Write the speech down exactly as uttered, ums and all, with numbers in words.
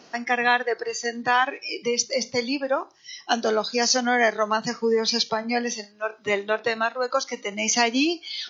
a encargar de presentar de este libro, Antología Sonora de Romances Judíos Españoles del norte de Marruecos, que tenéis allí